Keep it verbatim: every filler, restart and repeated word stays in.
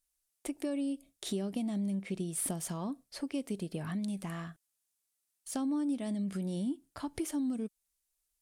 특별히 기억에 남는 글이 있어서 소개드리려 합니다. 서먼이라는 분이 커피 선물을